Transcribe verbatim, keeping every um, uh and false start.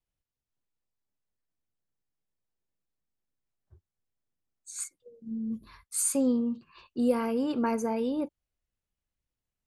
Sim, sim. E aí, mas aí